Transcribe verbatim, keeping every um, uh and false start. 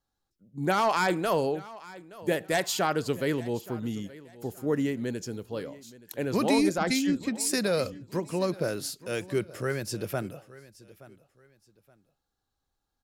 Now I know, now I know that that shot is available that, that for me available for forty-eight minutes in the playoffs. And as well, long you, as I do shoot, you consider Brook Lopez a good perimeter defender?